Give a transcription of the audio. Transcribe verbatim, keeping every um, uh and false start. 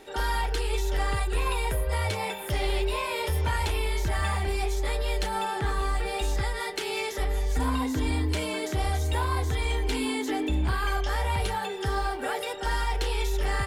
Парнишка не из столицы, не из Парижа, вечно не дома, вечно на движе. Что же им движет, что же им движет? А по району бродит парнишка.